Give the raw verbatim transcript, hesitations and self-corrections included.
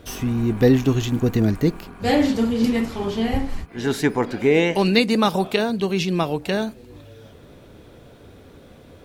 Je suis belge d'origine guatémaltèque. Belge d'origine étrangère. Je suis portugais. On est des Marocains d'origine marocaine.